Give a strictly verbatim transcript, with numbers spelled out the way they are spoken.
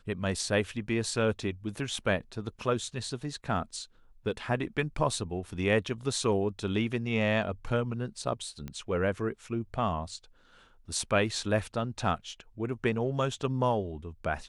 it may safely be asserted with respect to the closeness of his cuts that had it been possible for the edge of the sword to leave in the air a permanent substance wherever it flew past, the space left untouched would have been almost a mould of battle.